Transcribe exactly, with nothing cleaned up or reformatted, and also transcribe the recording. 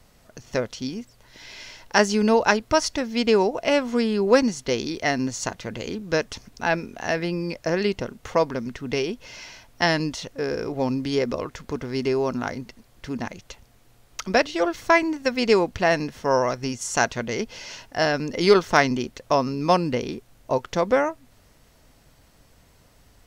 thirtieth. As you know, I post a video every Wednesday and Saturday, but I'm having a little problem today and uh, won't be able to put a video online tonight. But you'll find the video planned for this Saturday. Um, you'll find it on Monday, October